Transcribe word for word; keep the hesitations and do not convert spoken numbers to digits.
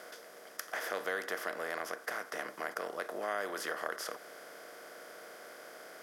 I felt very differently, and I was like, God damn it, Michael, like, why was your heart so